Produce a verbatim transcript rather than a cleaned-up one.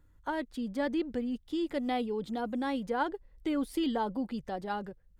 हर चीजा दी बरीकी कन्नै योजना बनाई जाग ते उस्सी लागू कीता जाग।